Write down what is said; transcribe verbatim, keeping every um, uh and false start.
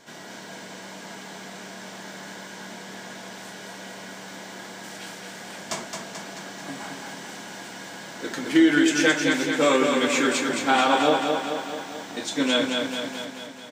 The computer is checking the code to make sure it's compatible. It's going to